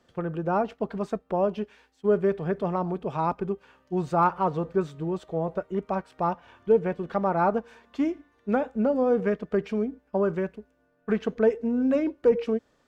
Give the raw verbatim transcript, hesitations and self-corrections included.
disponibilidade, porque você pode, se o evento retornar muito rápido, usar as outras duas contas e participar do evento do camarada, que, né, não é um evento pay to win, é um evento free to play, nem pay to win,